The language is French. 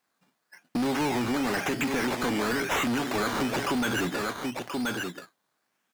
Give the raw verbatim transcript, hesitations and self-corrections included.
Novo rejoint dans la capitale espagnole, signant pour l'Atlético Madrid.